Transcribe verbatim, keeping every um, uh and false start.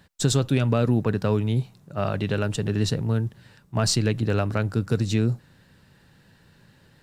sesuatu yang baru pada tahun ini uh, di dalam channel Daily Segment, masih lagi dalam rangka kerja.